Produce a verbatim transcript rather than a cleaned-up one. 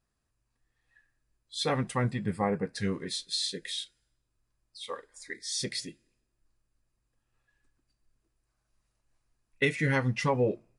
seven hundred twenty divided by two is six. Sorry, three hundred sixty. If you're having trouble